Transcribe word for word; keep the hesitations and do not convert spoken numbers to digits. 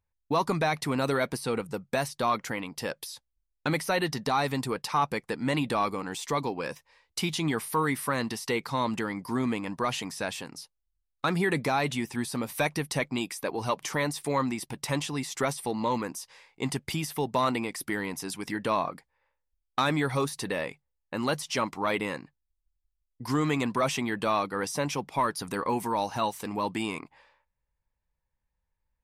Welcome back to another episode of the Best Dog Training Tips. I'm excited to dive into a topic that many dog owners struggle with, teaching your furry friend to stay calm during grooming and brushing sessions. I'm here to guide you through some effective techniques that will help transform these potentially stressful moments into peaceful bonding experiences with your dog. I'm your host today, and let's jump right in. Grooming and brushing your dog are essential parts of their overall health and well-being.